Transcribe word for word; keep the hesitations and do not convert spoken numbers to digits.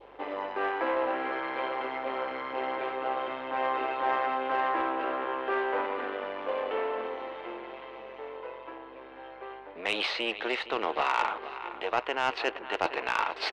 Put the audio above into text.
Maisie Cliftonová, devatenáct set devatenáct.